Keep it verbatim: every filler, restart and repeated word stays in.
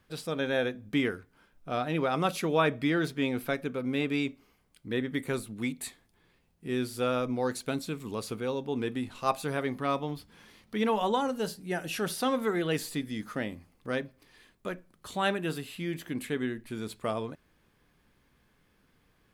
Just thought I'd add it, beer. Uh, anyway, I'm not sure why beer is being affected, but maybe maybe because wheat is uh, more expensive, less available. Maybe hops are having problems. But, you know, a lot of this, yeah, sure, some of it relates to the Ukraine, right? But climate is a huge contributor to this problem.